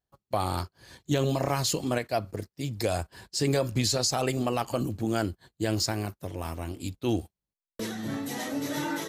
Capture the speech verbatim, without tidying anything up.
apa yang merasuk mereka bertiga sehingga bisa saling melakukan hubungan yang sangat terlarang itu.